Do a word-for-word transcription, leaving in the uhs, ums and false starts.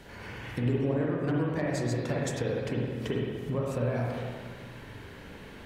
and do whatever number of passes it takes to, to, to rough that out.